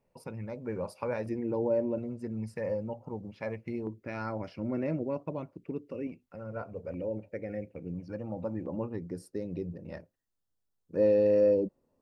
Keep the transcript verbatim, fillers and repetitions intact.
اصلا هناك بيبقى اصحابي عايزين اللي هو يلا ننزل نساء نخرج مش عارف ايه وبتاع، وعشان هم ناموا بقى طبعا في طول الطريق، انا لا ببقى اللي هو محتاج انام، فبالنسبه لي الموضوع بيبقى مرهق جسديا جدا يعني. آه،